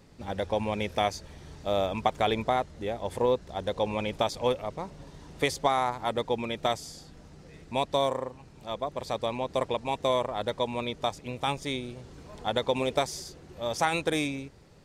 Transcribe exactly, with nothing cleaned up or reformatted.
Ada komunitas empat kali empat ya off-road, ada komunitas oh, apa Vespa, ada komunitas motor, apa persatuan motor, klub motor, ada komunitas instansi, ada komunitas uh, santri.